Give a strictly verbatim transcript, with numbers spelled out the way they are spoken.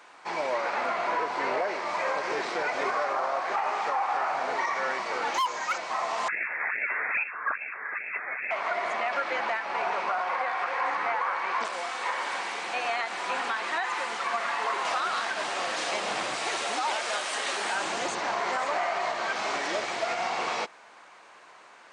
More, if you wait, but they said you're better off if you start taking these very first. It's never been that big of a difference, never before. And, and my husband is one forty-five, and his daughter is sixty-five, and this time